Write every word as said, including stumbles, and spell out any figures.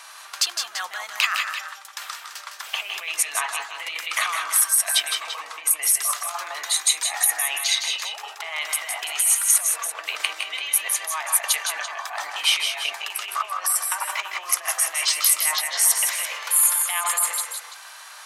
ที่เมืองเมลเบิร์นค่ะ K-reason I think that it becomes such an important business of government to vaccinate people, and that it is so important in communities, and that's why it's such a kind of an issue, I think, is because other people's vaccination status affects our perception.